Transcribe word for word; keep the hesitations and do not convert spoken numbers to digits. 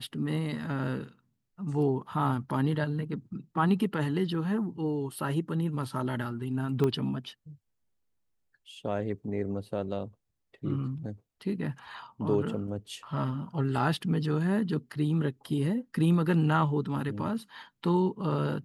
Last में अ, वो हाँ, पानी डालने के पानी के पहले जो है वो शाही पनीर मसाला डाल देना, दो चम्मच। शाही पनीर मसाला, ठीक हम्म। है। ठीक है। दो और चम्मच हाँ, और लास्ट में जो है, जो क्रीम रखी है, क्रीम अगर ना हो तुम्हारे हम्म, पास तो अ,